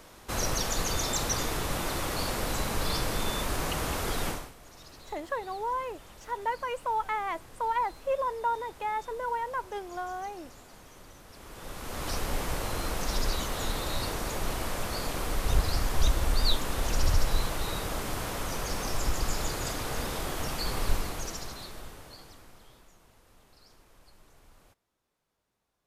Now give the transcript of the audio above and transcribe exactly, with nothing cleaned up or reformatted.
เฉยๆนะเว้ยฉันได้ไปโซแอสโซแอสที่ลอนดอนอะแกฉันได้ไว้อันดับหนึ่งเลย